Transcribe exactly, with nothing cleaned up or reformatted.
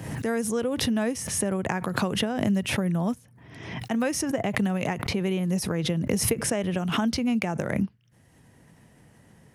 There is little to no settled agriculture in the true north, and most of the economic activity in this region is fixated on hunting and gathering.